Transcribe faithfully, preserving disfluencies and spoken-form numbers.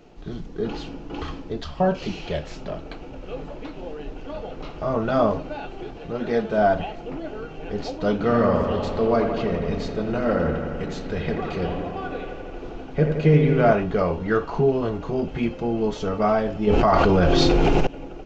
It's it's hard to get stuck. Oh no. Look at that. It's the girl. It's the white kid. It's the nerd. It's the hip kid. Hip kid, you gotta go. You're cool and cool people will survive the apocalypse.